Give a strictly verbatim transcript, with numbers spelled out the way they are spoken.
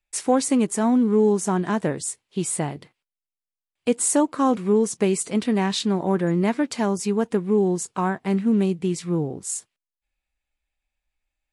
It's forcing its own rules on others, he said. Its so-called rules-based international order never tells you what the rules are and who made these rules.